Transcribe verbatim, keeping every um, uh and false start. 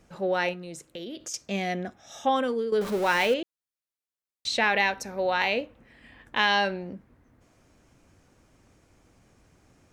Hawaii News eight in Honolulu, Hawaii. Shout out to Hawaii. Um,